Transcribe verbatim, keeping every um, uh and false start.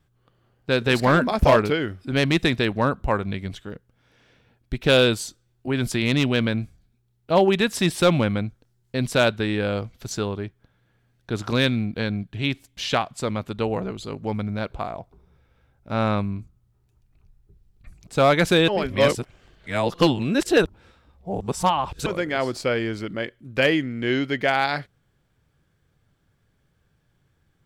That they That's weren't kind of part of too. It made me think they weren't part of Negan's group because we didn't see any women. Oh, we did see some women inside the uh, facility because Glenn and Heath shot some at the door. There was a woman in that pile. Um. So I guess it. The only thing I would say is that may, they knew the guy.